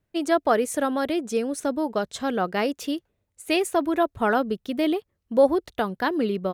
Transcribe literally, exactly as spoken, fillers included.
ନିଜ ପରିଶ୍ରମରେ ଯେଉଁ ସବୁ ଗଛ ଲଗାଇଛି, ସେ ସବୁର ଫଳ ବିକିଦେଲେ ବହୁତ ଟଙ୍କା ମିଳିବ ।